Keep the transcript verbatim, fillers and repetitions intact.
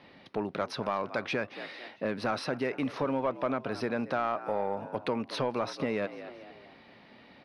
spolupracoval, takže v zásadě informovat pana prezidenta o, o tom, co vlastně je